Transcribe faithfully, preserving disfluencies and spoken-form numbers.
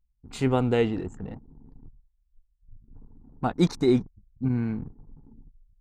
一番大事ですね。まあ、生きていうん。